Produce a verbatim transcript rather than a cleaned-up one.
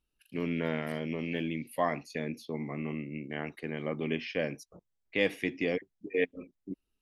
non non nell'infanzia insomma, non neanche nell'adolescenza, che effettivamente